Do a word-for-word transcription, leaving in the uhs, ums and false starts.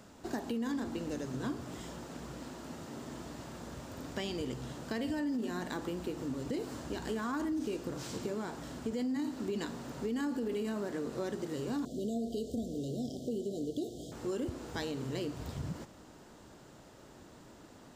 கட்டினான் அப்படிங்கிறது தான் பயனிலை. கரிகாலன் யார் அப்படின்னு கேட்கும்போது யாருன்னு கேட்குறோம். ஓகேவா? இது என்ன வினா, வினாவுக்கு விடையாக வர வருது இல்லையா, வினாவை கேட்குறாங்க இல்லையா, அப்போ இது வந்துட்டு ஒரு பயனிலை.